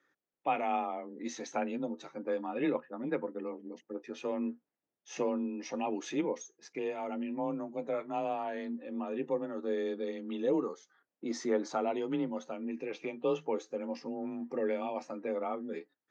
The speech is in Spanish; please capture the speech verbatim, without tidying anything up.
para y se está yendo mucha gente de Madrid, lógicamente, porque los los precios son son son abusivos. Es que ahora mismo no encuentras nada en en Madrid por menos de de mil euros. Y si el salario mínimo está en mil trescientos, pues tenemos un problema bastante grande.